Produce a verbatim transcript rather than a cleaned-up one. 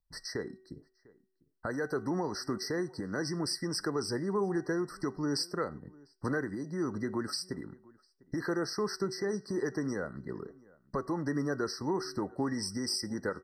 Чайки. А я-то думал, что чайки на зиму с Финского залива улетают в теплые страны, в Норвегию, где Гольфстрим. И хорошо, что чайки — это не ангелы. Потом до меня дошло, что коли здесь сидит Артур,